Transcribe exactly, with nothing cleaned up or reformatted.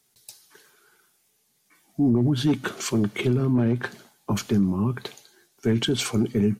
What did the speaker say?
Musik von Killer Mike auf dem Markt, welches von L